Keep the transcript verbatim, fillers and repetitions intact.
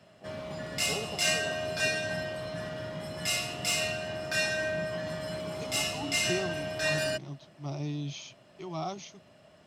Eu não entendo o argumento, mas eu acho